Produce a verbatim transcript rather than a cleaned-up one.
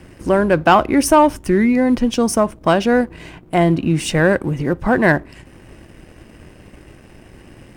learned about yourself through your intentional self-pleasure, and you share it with your partner.